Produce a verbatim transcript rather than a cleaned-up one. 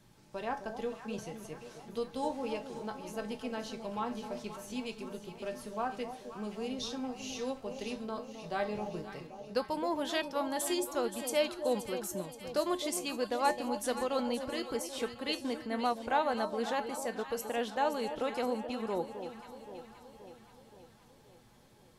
Порядка трьох місяців. До того, як завдяки нашій команді фахівців, які будуть тут працювати, ми вирішимо, що потрібно далі робити. Допомогу жертвам насильства обіцяють комплексну. В тому числі видаватимуть заборонний припис, щоб кривдник не мав права наближатися до постраждалої протягом півроку.